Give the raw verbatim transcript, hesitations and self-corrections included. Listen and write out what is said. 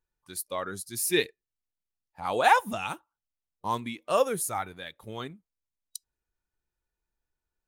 the starters to sit. However, on the other side of that coin,